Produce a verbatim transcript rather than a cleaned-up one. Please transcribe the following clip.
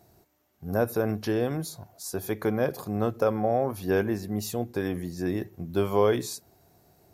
Nathan James s'est fait connaître notamment via les émissions télévisées The Voice